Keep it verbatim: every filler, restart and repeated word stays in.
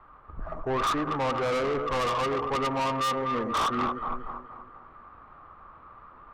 خورشید ماجرای کارهای خودمان را می‌نویسید.